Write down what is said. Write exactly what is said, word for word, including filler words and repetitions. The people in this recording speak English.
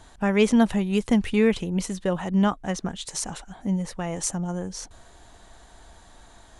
By reason of her youth and purity, Missus Bill had not as much to suffer in this way as some others.